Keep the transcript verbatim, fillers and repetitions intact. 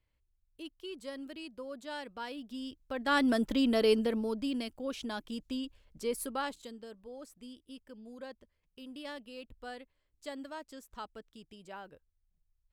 इक्की जनवरी दो ज्हार बाई गी प्रधान मंत्री नरेंद्र मोदी ने घोशना कीती जे सुभाष चंद्र बोस दी इक मूरत इंडिया गेट पर चंदवा च स्थापत कीती जाग।